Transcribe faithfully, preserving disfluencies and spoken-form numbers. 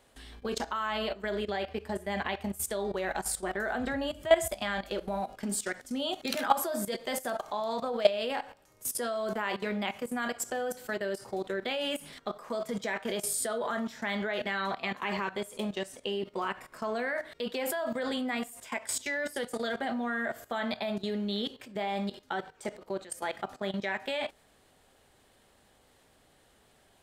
which I really like because then I can still wear a sweater underneath this and it won't constrict me. You can also zip this up all the way so that your neck is not exposed for those colder days. A quilted jacket is so on trend right now, and I have this in just a black color. It gives a really nice texture, so it's a little bit more fun and unique than a typical just like a plain jacket.